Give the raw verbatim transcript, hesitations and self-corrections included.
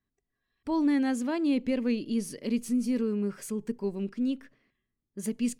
Полное название первой из рецензируемых Салтыковым книг «Записки